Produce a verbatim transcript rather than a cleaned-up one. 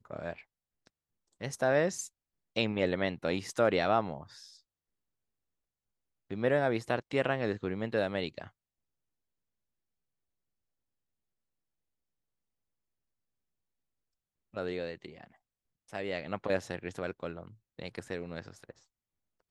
A ver. Esta vez en mi elemento. Historia, vamos. Primero en avistar tierra en el descubrimiento de América. Rodrigo de Triana. Sabía que no podía ser Cristóbal Colón. Tenía que ser uno de esos tres.